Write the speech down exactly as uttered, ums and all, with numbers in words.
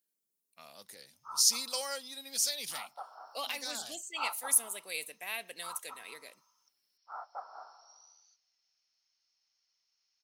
Uh, okay. See, Laura, you didn't even say anything. Well, oh I God. was listening at first, and I was like, wait, is it bad? But no, it's good now. You're good.